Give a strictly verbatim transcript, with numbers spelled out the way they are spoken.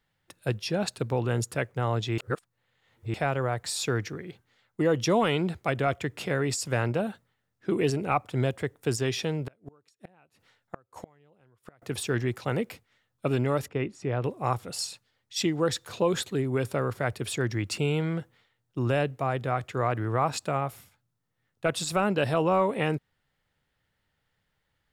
adjustable lens technology, cataract surgery. We are joined by Doctor Carrie Svanda, who is an optometric physician that works at our corneal and refractive surgery clinic of the Northgate, Seattle office. She works closely with our refractive surgery team, led by Doctor Audrey Rostov. Doctor Svanda, hello, and